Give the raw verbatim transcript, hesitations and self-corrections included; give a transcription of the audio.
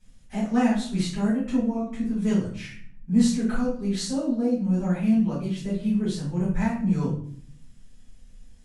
At last we started to walk to the village, Mister Coatley so laden with our hand luggage that he resembled a pack mule.